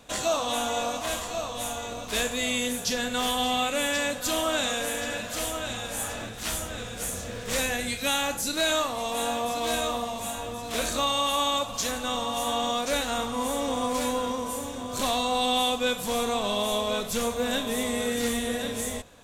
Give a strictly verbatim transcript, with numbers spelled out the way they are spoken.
ببین کنار توه یه قطره آب بخواب کنار همون خواب فراتو ببین